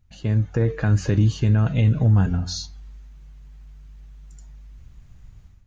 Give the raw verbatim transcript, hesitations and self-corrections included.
Agente cancerígeno en humanos.